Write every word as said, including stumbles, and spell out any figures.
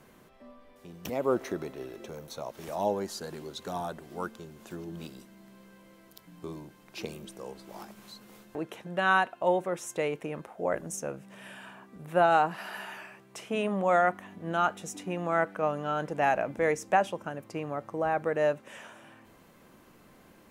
He never attributed it to himself. He always said it was God working through me who changed those lives. We cannot overstate the importance of the teamwork, not just teamwork, going on to that, a very special kind of teamwork, collaborative,